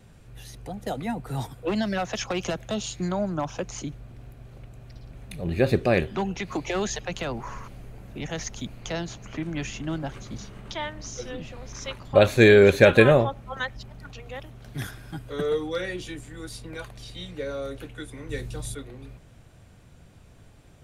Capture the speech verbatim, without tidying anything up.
C'est pas interdit encore. Oui, non, mais en fait, je croyais que la pêche, non, mais en fait, si. Alors déjà, c'est pas elle. Donc du coup, K O, c'est pas K O. Il reste qui? Kams, Plume, Yoshino, Narki. Kams, je sais quoi. Bah, c'est euh, Athéna. Hein. euh, ouais, j'ai vu aussi Narki il y a quelques secondes, il y a quinze secondes.